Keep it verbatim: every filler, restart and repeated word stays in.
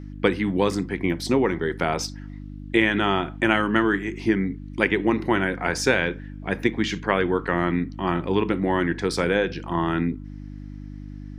but he wasn't picking up snowboarding very fast. And uh, and I remember him, like at one point I, I said, I think we should probably work on, on a little bit more on your toe side edge on